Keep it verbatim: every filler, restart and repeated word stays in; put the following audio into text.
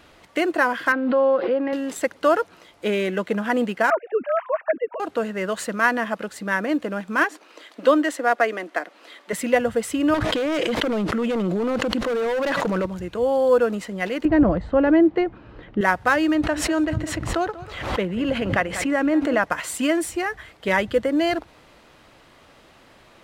estén trabajando en el sector, eh, lo que nos han indicado corto, es de dos semanas aproximadamente, no es más, donde se va a pavimentar. Decirle a los vecinos que esto no incluye ningún otro tipo de obras como lomos de toro ni señalética, no, es solamente la pavimentación de este sector, pedirles encarecidamente la paciencia que hay que tener